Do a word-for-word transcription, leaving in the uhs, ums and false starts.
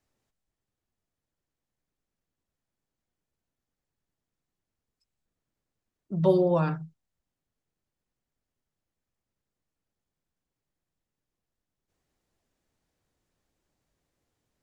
Boa.